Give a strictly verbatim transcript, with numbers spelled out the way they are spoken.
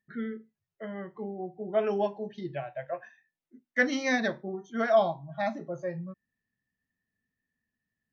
คือเออกูกูก็รู้ว่ากูผิดอ่ะแต่ก็ก็นี่ไงเดี๋ยวกูช่วยออก ห้าสิบเปอร์เซ็นต์ มึง